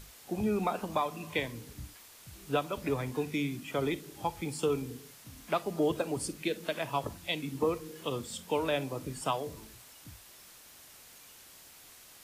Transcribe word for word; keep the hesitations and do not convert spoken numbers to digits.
cũng như mã thông báo đi kèm. Giám đốc điều hành công ty Charles Hoskinson đã công bố tại một sự kiện tại Đại học Edinburgh ở Scotland vào thứ Sáu.